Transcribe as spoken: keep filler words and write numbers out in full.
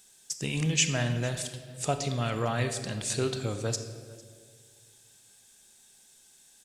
As the Englishman left, Fatima arrived and filled her vessel.